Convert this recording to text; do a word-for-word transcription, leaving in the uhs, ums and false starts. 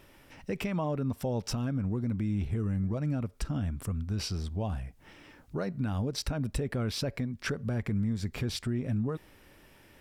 It came out in the fall time, and we're going to be hearing Running Out of Time from This Is Why. Right now, it's time to take our second trip back in music history, and we're